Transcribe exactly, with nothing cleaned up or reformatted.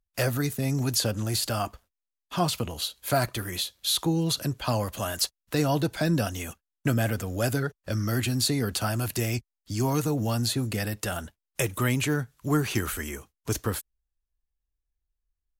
everything would suddenly stop. Hospitals, factories, schools, and power plants, they all depend on you. No matter the weather, emergency, or time of day, you're the ones who get it done. At Grainger, we're here for you with prof-